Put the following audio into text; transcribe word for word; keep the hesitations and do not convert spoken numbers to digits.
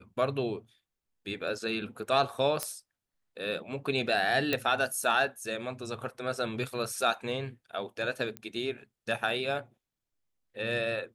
برضو بيبقى زي القطاع الخاص. آه، ممكن يبقى أقل في عدد ساعات زي ما أنت ذكرت، مثلا بيخلص الساعة اتنين أو تلاتة بالكتير، ده حقيقة. آه،